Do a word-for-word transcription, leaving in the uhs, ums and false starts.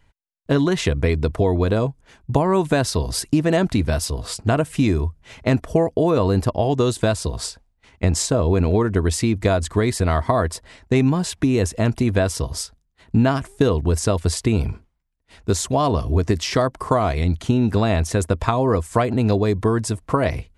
Elisha bade the poor widow, "Borrow vessels, even empty vessels, not a few, and pour oil into all those vessels." And so, in order to receive God's grace in our hearts, they must be as empty vessels, not filled with self-esteem. The swallow, with its sharp cry and keen glance, has the power of frightening away birds of prey,